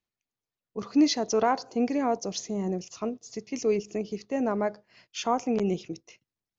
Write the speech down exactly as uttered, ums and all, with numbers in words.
Өрхний шазуураар Тэнгэрийн Оз урсхийн ань үлдсэн нь сэтгэл үеэлсэн хэвтээ намайг шоолон ин их мэт.